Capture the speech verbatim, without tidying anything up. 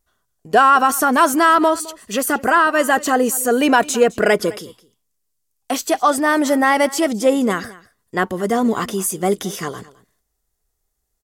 Dáva sa na známosť, že sa práve začali slimačie preteky. Ešte oznám, že najväčšie v dejinách, napovedal mu akýsi veľký chalan.